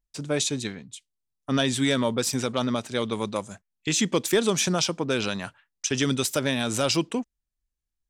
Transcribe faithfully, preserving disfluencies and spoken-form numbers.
dwadzieścia dziewięć. Analizujemy obecnie zabrany materiał dowodowy. Jeśli potwierdzą się nasze podejrzenia, przejdziemy do stawiania zarzutów